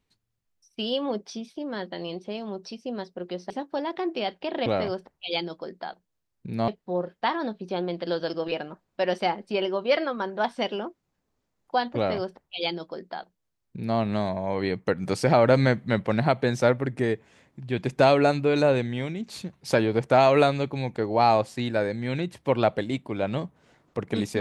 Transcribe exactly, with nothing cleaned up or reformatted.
Sí, muchísimas, Dani, en serio, muchísimas, porque o sea, esa fue la cantidad que re Claro. feo está que hayan ocultado. No, Reportaron oficialmente los del gobierno, pero o sea, si el gobierno mandó a hacerlo, ¿cuántos te claro. gusta que hayan ocultado? No, no, obvio. Pero entonces ahora me, me pones a pensar porque yo te estaba hablando de la de Múnich. O sea, yo te estaba hablando como que, wow, sí, la de Múnich por la película, ¿no? Porque le hicieron